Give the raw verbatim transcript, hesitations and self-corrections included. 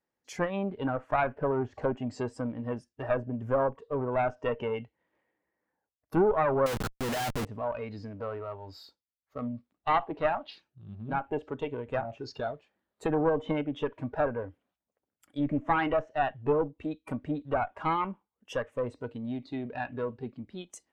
Trained in our Five Pillars coaching system and has, has been developed over the last decade through our work with athletes of all ages and ability levels, from off the couch, mm-hmm. not this particular couch, not this couch, to the World Championship competitor. You can find us at build peak compete dot com. Check Facebook and YouTube at build peak compete.